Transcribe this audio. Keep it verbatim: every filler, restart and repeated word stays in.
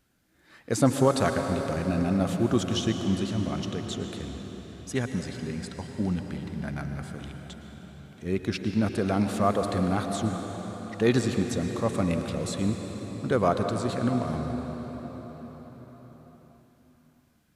Erst am Vortag hatten die beiden einander Fotos geschickt, um sich am Bahnsteig zu erkennen. Sie hatten sich längst auch ohne Bild ineinander verliebt. Elke stieg nach der langen Fahrt aus dem Nachtzug, stellte sich mit seinem Koffer neben Klaus hin und erwartete sich eine Umarmung.